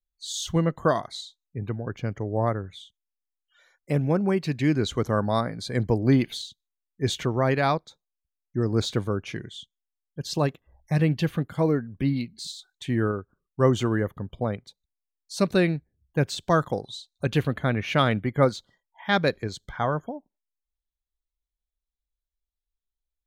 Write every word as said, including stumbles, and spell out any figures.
swim across into more gentle waters. And one way to do this with our minds and beliefs is to write out your list of virtues. It's like adding different colored beads to your rosary of complaint. Something that sparkles a different kind of shine, because habit is powerful.